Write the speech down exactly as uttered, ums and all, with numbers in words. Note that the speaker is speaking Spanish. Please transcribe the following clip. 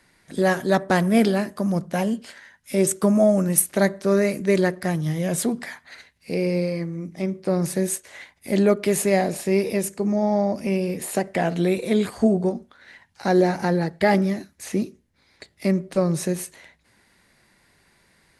La, la panela como tal es como un extracto de, de la caña de azúcar. Em, entonces, eh, lo que se hace es como eh, sacarle el jugo a la, a la caña, ¿sí? Entonces,